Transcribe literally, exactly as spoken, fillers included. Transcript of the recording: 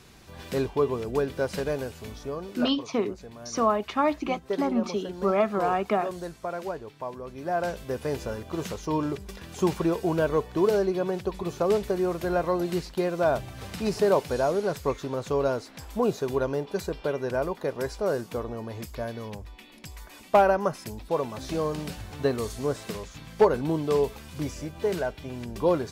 El juego de vuelta será en Asunción la Me too, semana. So I try to get plenty wherever I go. Donde el paraguayo Pablo Aguilar, defensa del Cruz Azul, sufrió una ruptura del ligamento cruzado anterior de la rodilla izquierda y será operado en las próximas horas. Muy seguramente se perderá lo que resta del torneo mexicano. Para más información de los nuestros por el mundo, visite Latin Goles.